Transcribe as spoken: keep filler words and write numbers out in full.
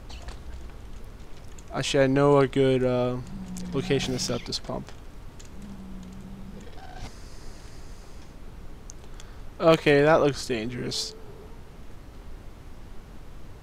Actually, I know a good uh, location to set up this pump. Okay, that looks dangerous.